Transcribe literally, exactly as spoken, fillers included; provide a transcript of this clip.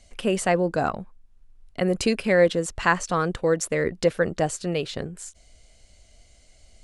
case I will go." And the two carriages passed on towards their different destinations.